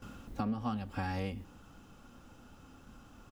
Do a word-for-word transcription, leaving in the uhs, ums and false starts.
ซ้อมละครกับใคร